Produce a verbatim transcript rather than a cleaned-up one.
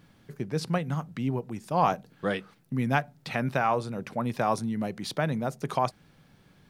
this might not be what we thought. Right. I mean, that ten thousand dollars or twenty thousand dollars you might be spending, that's the cost